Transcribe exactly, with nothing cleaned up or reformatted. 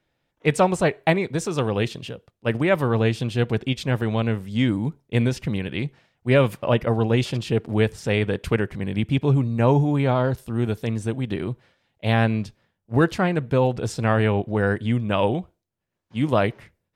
It's almost like any, this is a relationship. Like we have a relationship with each and every one of you in this community. We have like a relationship with, say, the Twitter community, people who know who we are through the things that we do. And we're trying to build a scenario where you know, you like,